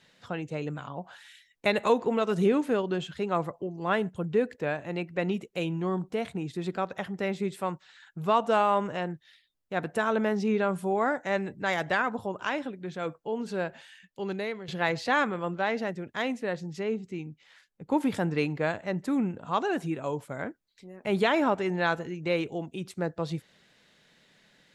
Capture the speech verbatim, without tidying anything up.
gewoon niet helemaal. En ook omdat het heel veel dus ging over online producten. En ik ben niet enorm technisch. Dus ik had echt meteen zoiets van, wat dan? En ja, betalen mensen hier dan voor? En nou ja, daar begon eigenlijk dus ook onze ondernemersreis samen. Want wij zijn toen eind twintig zeventien koffie gaan drinken. En toen hadden we het hierover. Ja. En jij had inderdaad het idee om iets met passief